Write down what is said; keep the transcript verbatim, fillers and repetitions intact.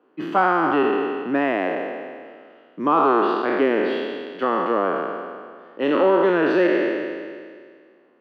You found it mad. Mothers Against Drunk Driving. An organization